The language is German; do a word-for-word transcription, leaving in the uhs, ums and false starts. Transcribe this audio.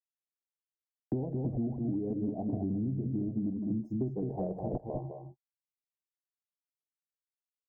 Dort besuchte er die Akademie der Bildenden Künste bei Kalkutta.